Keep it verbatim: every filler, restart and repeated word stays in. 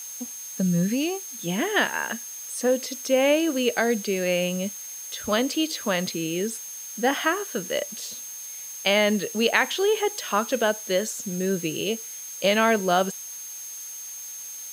The movie? Yeah. So today we are doing twenty twenty's The Half of It. And we actually had talked about this movie in our love